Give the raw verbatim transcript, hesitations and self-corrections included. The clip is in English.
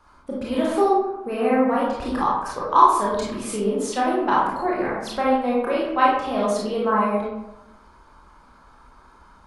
The beautiful, rare white peacocks were also to be seen strutting about the courtyard, spreading their great white tails to be admired.